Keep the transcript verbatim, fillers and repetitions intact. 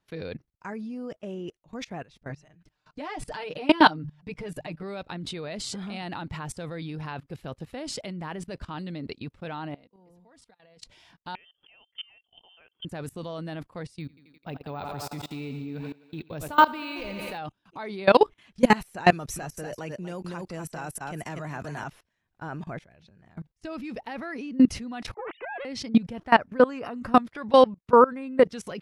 food. Are you a horseradish person? Yes, I am, because I grew up, I'm Jewish, uh-huh. and on Passover you have gefilte fish, and that is the condiment that you put on it, is horseradish. Um, since I was little, and then of course you like go out for sushi and you eat wasabi, and so are you? Yes, I'm obsessed with it. Like no cocktail sauce can ever have enough um, horseradish in there. So if you've ever eaten too much horseradish and you get that really uncomfortable burning that just like